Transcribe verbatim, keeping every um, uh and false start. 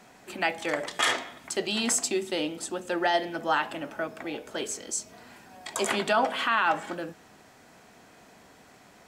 connector to these two things with the red and the black in appropriate places. If you don't have one of